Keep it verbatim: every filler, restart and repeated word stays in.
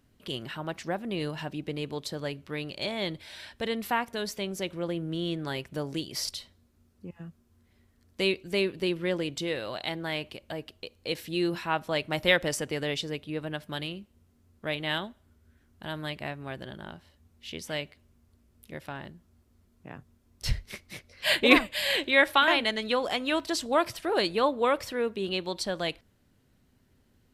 How much revenue have you been able to like bring in? But in fact, those things like really mean like the least. Yeah. They, they, they really do. And like, like if you have like, my therapist said the other day, she's like, you have enough money right now? And I'm like, I have more than enough. She's like, you're fine. Yeah. you're, yeah. you're fine. Yeah. And then you'll, and you'll just work through it. You'll work through being able to like